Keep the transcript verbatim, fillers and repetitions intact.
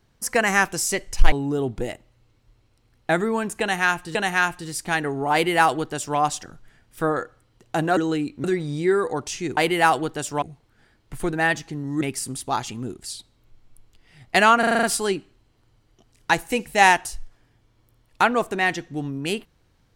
going to have to sit tight a little bit. Everyone's going to have to going to have to just kind of ride it out with this roster for another, another year or two. Ride it out with this roster before the Magic can make some splashing moves. And honestly, I think that I don't know if the Magic will make